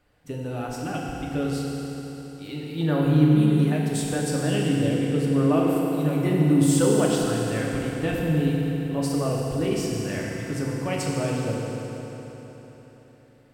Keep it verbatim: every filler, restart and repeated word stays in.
than the last lap, because you know he immediately had to spend some energy there, because there were a lot of, you know, he didn't lose so much time there, but he definitely lost a lot of places there, because there were quite some riders that